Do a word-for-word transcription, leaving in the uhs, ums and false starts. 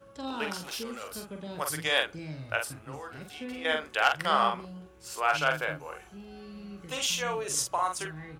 Links in the show notes. Once again, that's nordvpn dot com slash ifanboy. This show is sponsored